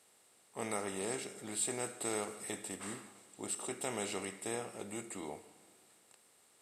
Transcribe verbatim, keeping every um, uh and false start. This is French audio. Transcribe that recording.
En Ariège, le sénateur est élu au scrutin majoritaire à deux tours.